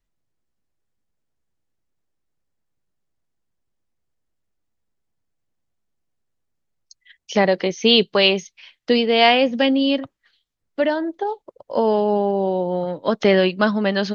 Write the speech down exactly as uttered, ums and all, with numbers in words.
Claro que sí, pues tu idea es venir pronto o, o te doy más o menos